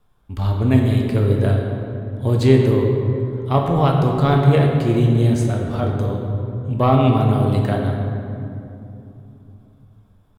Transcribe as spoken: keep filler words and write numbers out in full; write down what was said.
ᱵᱷᱟᱵᱽᱱᱟᱧ ᱟᱹᱭᱠᱟᱹᱣ ᱮᱫᱟ ᱚᱡᱮ ᱫᱚ ᱟᱵᱚᱣᱟᱜ ᱫᱳᱠᱟᱱ ᱨᱮᱭᱟᱜ ᱠᱤᱨᱤᱧᱤᱭᱟᱹ ᱥᱟᱨᱵᱷᱟᱨ ᱫᱚ ᱵᱟᱝ ᱢᱟᱱᱟᱣ ᱞᱮᱠᱟᱱᱟ ᱾